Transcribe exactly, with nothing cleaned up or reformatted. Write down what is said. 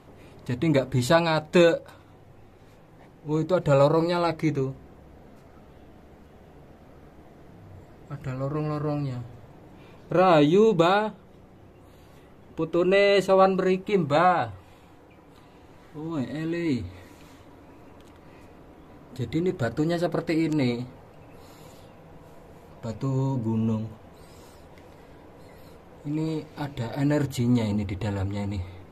jadi nggak bisa ngadek. Oh, itu ada lorongnya lagi tuh, ada lorong-lorongnya. Rayu Mbah, putune sawan mriki Mbah. Oh ele, jadi ini batunya seperti ini, batu gunung. Ini ada energinya ini di dalamnya ini.